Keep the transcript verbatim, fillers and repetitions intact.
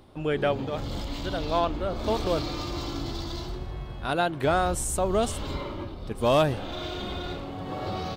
mười đồng thôi. Rất là ngon, rất là tốt luôn. Alangasaurus. Tuyệt vời.